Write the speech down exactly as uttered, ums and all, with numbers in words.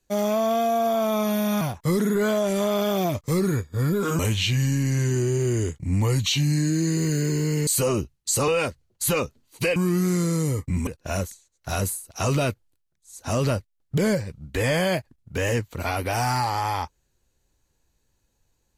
Мочи, мочи. Сол, солдат, сол, ас, ас, солдат, солдат, бе, бе, бе, врага.